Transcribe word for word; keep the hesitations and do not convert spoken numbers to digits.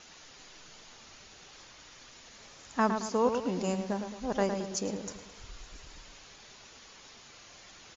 Обзор лего раритет.